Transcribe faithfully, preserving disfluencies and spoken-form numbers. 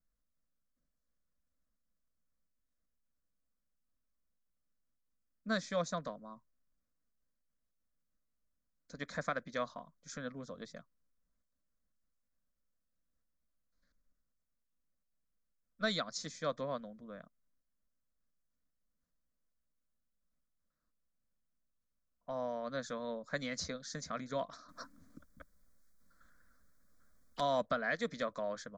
那需要向导吗？它就开发的比较好，就顺着路走就行。那氧气需要多少浓度的呀？哦，那时候还年轻，身强力壮。哦，本来就比较高是吧？